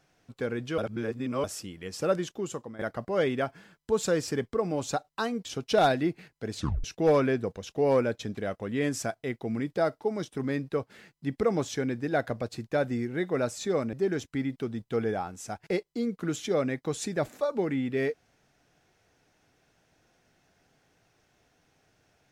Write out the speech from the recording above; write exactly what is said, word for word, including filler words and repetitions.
regionale di Brasile. Sarà discusso come la capoeira possa essere promossa anche sociali, per scuole, dopo scuola, centri di accoglienza e comunità, come strumento di promozione della capacità di regolazione dello spirito di tolleranza e inclusione, così da favorire